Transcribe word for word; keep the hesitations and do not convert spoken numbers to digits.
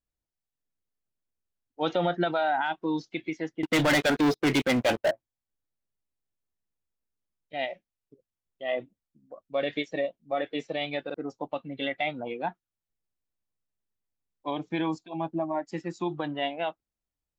वो तो मतलब अ, आप उसके पीसेस कितने बड़े करते हो उस पर डिपेंड करता है। क्या है, क्या है, ब- बड़े पीस रहे, बड़े पीस रहेंगे तो फिर उसको पकने के लिए टाइम लगेगा। और फिर उसको मतलब अच्छे से सूप बन जाएंगे।